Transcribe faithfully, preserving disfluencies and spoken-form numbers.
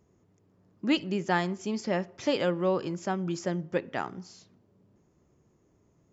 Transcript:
weak design seems to have played a role in some recent breakdowns